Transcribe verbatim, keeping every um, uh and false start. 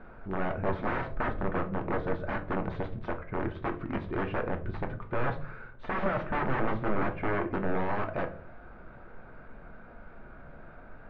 His personal government was as acting Assistant Secretary of State for East Asia and Pacific Affairs. Susan is currently a visiting lecturer in law at